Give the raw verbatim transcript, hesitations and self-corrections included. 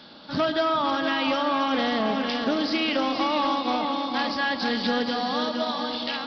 خدا نیاره روزی رو آقا ازت جدا باشه.